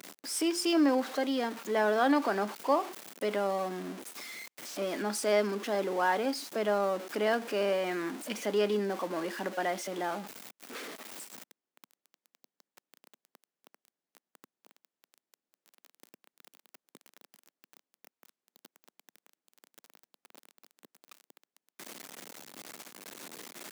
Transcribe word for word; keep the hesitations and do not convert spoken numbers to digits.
Sí, sí, me gustaría. La verdad no conozco, pero mm, eh, no sé mucho de lugares, pero creo que mm, estaría lindo como viajar para ese lado.